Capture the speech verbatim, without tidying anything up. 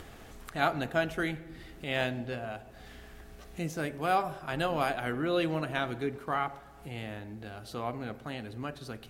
out in the country, and uh, he's like, well, I know I, I really want to have a good crop, and uh, so I'm going to plant as much as I